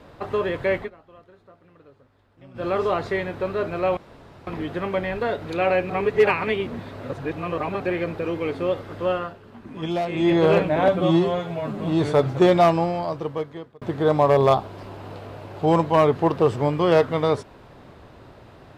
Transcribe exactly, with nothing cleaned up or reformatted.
ಅವರು ಏಕಾಏಕಿ ರಾತ್ರೋರಾತ್ರಿ ಸ್ಥಾಪನೆ ಮಾಡಿದ್ದಾರೆ ಸರ್. ನಿಮ್ದೆಲ್ಲರದು ಆಶೆ ಏನಿತ್ತಂದ್ರೆ ಅದನ್ನೆಲ್ಲ ಒಂದು ವಿಜೃಂಭಣೆಯಿಂದ ಜಿಲ್ಲಾಡಳಿತ ನಂಬಿದ್ದೀರಾ ನಾನು ಈ ನಾನು ರಾಮತೆರಿಗೆ ತೆರವುಗೊಳಿಸು ಅಥವಾ ಇಲ್ಲ? ಈಗ ಈ ಸದ್ಯ ನಾನು ಅದ್ರ ಬಗ್ಗೆ ಪ್ರತಿಕ್ರಿಯೆ ಮಾಡಲ್ಲ. ಫೋನ್ ರಿಪೋರ್ಟ್ ತರಿಸ್ಕೊಂಡು, ಯಾಕಂದ್ರೆ